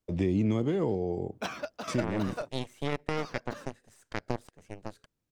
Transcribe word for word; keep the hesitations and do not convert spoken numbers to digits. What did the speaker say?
¿De I nueve o...? Sí, Ah, ¿no? i siete, catorce, catorce, trescientos.